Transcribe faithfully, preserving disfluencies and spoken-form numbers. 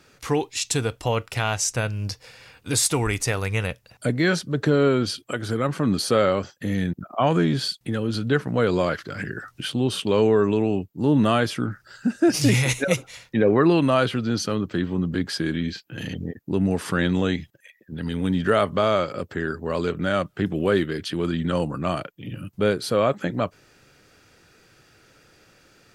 approach to the podcast and the storytelling in it? I guess because, like I said, I'm from the South, and all these, you know, there's a different way of life down here. Just a little slower, a little, little nicer. Yeah. you, know, you know, we're a little nicer than some of the people in the big cities, and a little more friendly. I mean, when you drive by up here where I live now, people wave at you, whether you know them or not, you know. But so I think my